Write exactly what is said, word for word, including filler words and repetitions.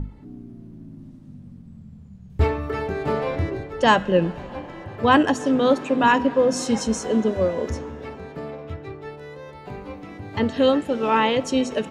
Dublin, one of the most remarkable cities in the world, and home for varieties of